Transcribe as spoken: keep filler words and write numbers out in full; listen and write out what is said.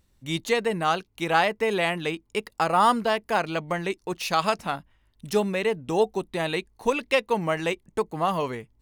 ਬਗੀਚੇ ਦੇ ਨਾਲ ਕਿਰਾਏ 'ਤੇ ਲੈਣ ਲਈ ਇੱਕ ਆਰਾਮਦਾਇਕ ਘਰ ਲੱਭਣ ਲਈ ਉਤਸ਼ਾਹਤ ਹਾਂ ਜੋ ਮੇਰੇ ਦੋ ਕੁੱਤਿਆਂ ਲਈ ਖੁੱਲ੍ਹ ਕੇ ਘੁੰਮਣ ਲਈ ਢੁਕਵਾਂ ਹੋਵੇ।